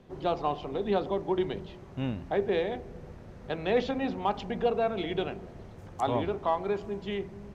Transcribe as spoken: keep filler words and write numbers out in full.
ఇవ్వాల్సిన అవసరం లేదు. He has got good image. అయితే a nation is much bigger than a leader అండి. ఆ లీడర్ కాంగ్రెస్ నుంచి